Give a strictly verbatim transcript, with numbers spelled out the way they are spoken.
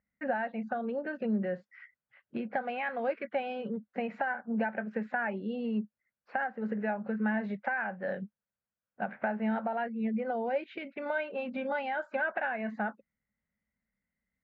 paisagens são lindas, lindas. E também à noite tem, tem lugar para você sair, sabe? Se você quiser uma coisa mais agitada, dá para fazer uma baladinha de noite e de manhã, e de manhã assim, uma praia, sabe?